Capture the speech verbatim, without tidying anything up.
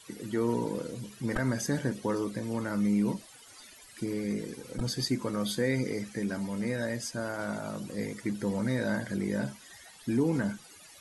Yo, mira, me hace recuerdo, tengo un amigo que no sé si conoces este, la moneda, esa eh, criptomoneda en realidad, Luna.